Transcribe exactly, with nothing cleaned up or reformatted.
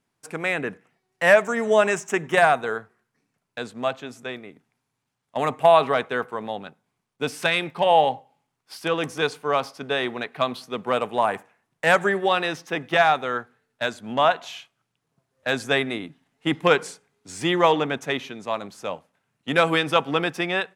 commanded. Everyone is to gather as much as they need. I want to pause right there for a moment. The same call still exists for us today when it comes to the bread of life. Everyone is to gather as much as they need. He puts zero limitations on himself. You know who ends up limiting it?